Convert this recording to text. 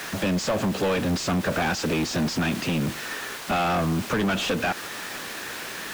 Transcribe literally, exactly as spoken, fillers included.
I've been self-employed in some capacity since nineteen. Um, pretty much at that